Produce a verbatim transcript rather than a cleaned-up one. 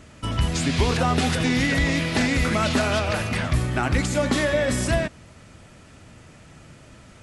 Στην πόρτα μου χτυπήματα, να ανοίξω και σε